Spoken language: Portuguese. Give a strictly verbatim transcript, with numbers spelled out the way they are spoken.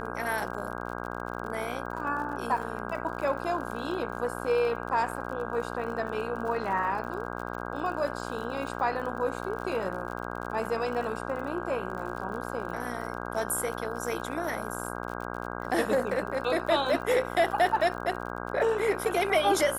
água, né? Ah, e... tá. É porque o que eu vi, você passa com o rosto ainda meio molhado, uma gotinha e espalha no rosto inteiro. Mas eu ainda não experimentei, né? Então não sei. Ah, pode ser que eu usei demais. Fiquei meio engessada.